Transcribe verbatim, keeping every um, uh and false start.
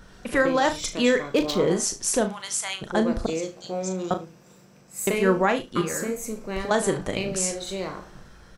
If your left ear itches, someone is saying unpleasant things. If your right ear, pleasant things.